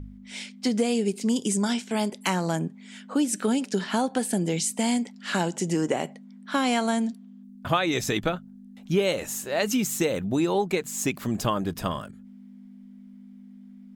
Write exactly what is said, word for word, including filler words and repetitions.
Today with me is my friend Alan, who is going to help us understand how to do that. Hi, Alan. Hi, Josipa. Yes, as you said, we all get sick from time to time.